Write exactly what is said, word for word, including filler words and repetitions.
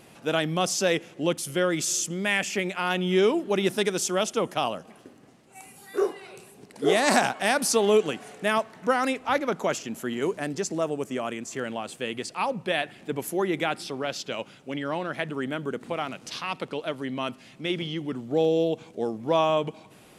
that I must say looks very smashing on you. What do you think of the Seresto collar? Yeah, absolutely. Now, Brownie, I have a question for you, and just level with the audience here in Las Vegas. I'll bet that before you got Seresto, when your owner had to remember to put on a topical every month, maybe you would roll or rub